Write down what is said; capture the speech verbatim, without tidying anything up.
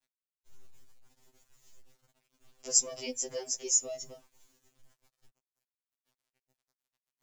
Посмотреть цыганские свадьбы.